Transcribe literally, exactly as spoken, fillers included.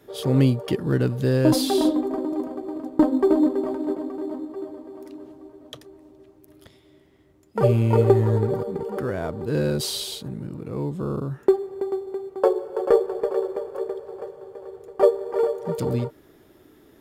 So let me get rid of this. And let me grab this and move it over. Delete